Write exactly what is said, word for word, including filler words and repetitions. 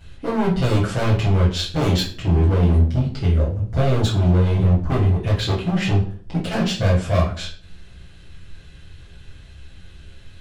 It would take far too much space to relay in detail the plans we laid and put in execution to catch that fox.